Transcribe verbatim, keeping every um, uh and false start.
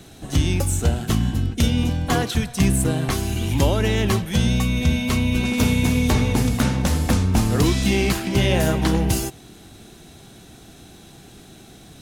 И очутиться в море любви, руки к небу.